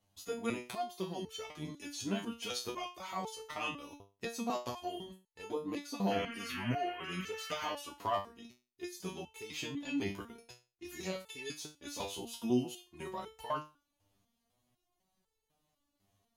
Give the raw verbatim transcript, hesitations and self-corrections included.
that when it comes to home shopping, it's never just about the house or condo. It's about the home. And what makes a home is more than just the house or property. It's the location and neighborhood. If you have kids, it's also schools, nearby parks,